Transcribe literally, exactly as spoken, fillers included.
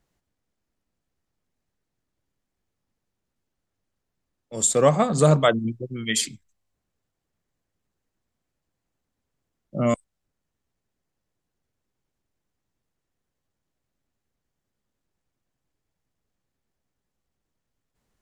والصراحه ظهر بعد ما مبابي مشي. اه.